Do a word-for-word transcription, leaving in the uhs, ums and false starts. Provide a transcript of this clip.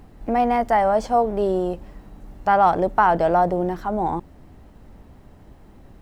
ไม่แน่ใจว่าโชคดีตลอดหรือเปล่าเดี๋ยวรอดูนะคะหมอ